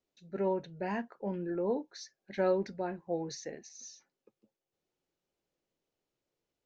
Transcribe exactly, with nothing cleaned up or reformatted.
Brought back on logs rolled by horses.